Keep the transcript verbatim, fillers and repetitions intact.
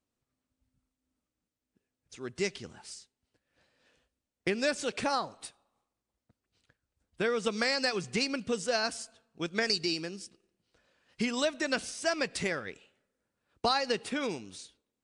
It's ridiculous. In this account, there was a man that was demon-possessed with many demons. He lived in a cemetery by the tombs.